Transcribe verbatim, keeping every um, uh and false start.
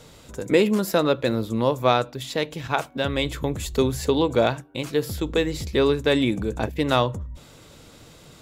Mesmo sendo apenas um novato, Shaq rapidamente conquistou seu lugar entre as superestrelas da liga. Afinal,